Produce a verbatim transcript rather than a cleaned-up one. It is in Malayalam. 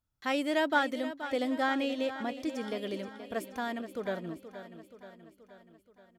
ഹൈദരാബാദിലും തെലങ്കാനയിലെ മറ്റ് ജില്ലകളിലും പ്രസ്ഥാനം തുടർന്നു.